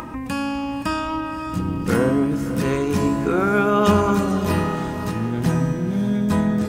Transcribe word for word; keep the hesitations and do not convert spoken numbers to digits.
Birthday girl.